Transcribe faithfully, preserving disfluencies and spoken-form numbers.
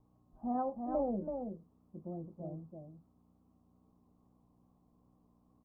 Help, Help me, me, the boy said.